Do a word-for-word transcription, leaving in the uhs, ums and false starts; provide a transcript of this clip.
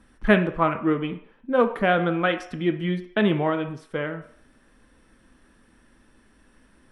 Depend upon it, Ruby, no cabman likes to be abused any more than is fair.